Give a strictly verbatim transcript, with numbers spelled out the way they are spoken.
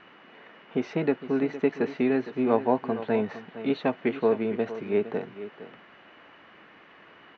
He said the police takes a serious view of all complaints, each of which will be investigated.